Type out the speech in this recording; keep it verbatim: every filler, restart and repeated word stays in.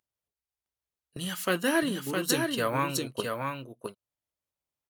Ni afadhali mburuze mkia wangu kwenye